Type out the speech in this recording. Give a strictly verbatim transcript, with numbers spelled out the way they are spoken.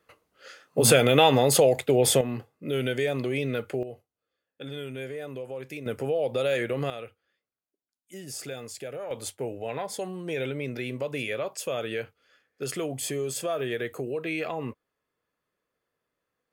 Och sen en annan sak då som nu när vi ändå är inne på, eller nu när vi ändå har varit inne på vadar, är ju de här isländska rödspoarna som mer eller mindre invaderat Sverige. Det slogs ju Sverige-rekord i an-